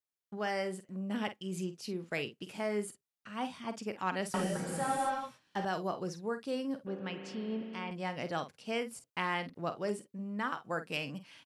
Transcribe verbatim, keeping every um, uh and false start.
was not easy to write because I had to get honest with myself about what was working with my teen and young adult kids and what was not working.